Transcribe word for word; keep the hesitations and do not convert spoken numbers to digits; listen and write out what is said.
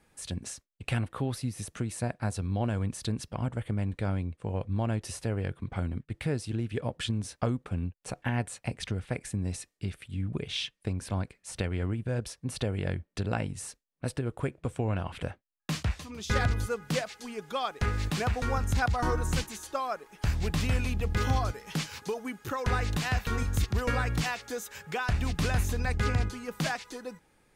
instance. You can of course use this preset as a mono instance, but I'd recommend going for a mono to stereo component because you leave your options open to add extra effects in this if you wish. Things like stereo reverbs and stereo delays. Let's do a quick before and after. From the shadows of death we are guarded. Never once have I heard a sentence started. We're dearly departed, but we pro like athletes, real like actors. God do bless and that can't be a factor.